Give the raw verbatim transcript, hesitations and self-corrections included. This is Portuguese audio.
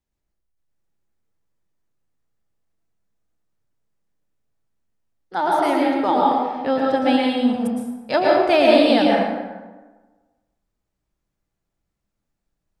Nossa, seria muito bom. Eu também. Eu teria.